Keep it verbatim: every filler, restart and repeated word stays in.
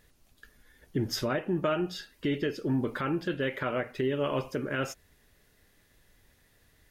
Im zweiten Band geht es um Bekannte der Charaktere aus dem ersten.